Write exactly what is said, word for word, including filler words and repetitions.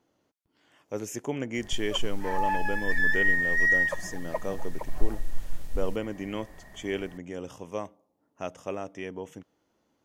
אז לסיכום נגיד שיש היום בעולם הרבה מאוד מודלים לעבודה עם סוסים מהקרקע בטיפול. בהרבה מדינות כשילד מגיע לחווה, ההתחלה תהיה באופן